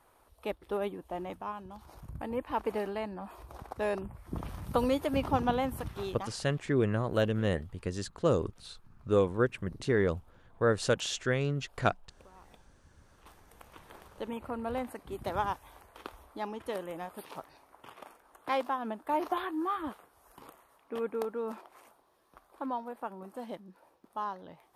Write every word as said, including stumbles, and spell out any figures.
เก็บตัวอยู่แต่ในบ้านเนาะวันนี้พาไปเดินเล่นเนาะเดินตรงนี้จะมีคนมาเล่นสกีนะ But the sentry would not let him in because his clothes, though of rich material, were of such strange cut. จะมีคนมาเล่นสกีแต่ว่ายังไม่เจอเลยนะทุกคนใกล้บ้านมันใกล้บ้านมากดูดูดูถ้ามองไปฝั่งนู้นจะเห็นบ้านเลย